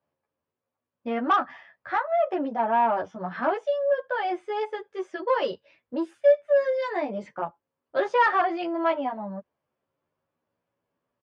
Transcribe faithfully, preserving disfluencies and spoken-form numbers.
で、まあ、考えてみたら、そのハウジングと エスエス ってすごい密接じゃないですか。私はハウジングマニアなの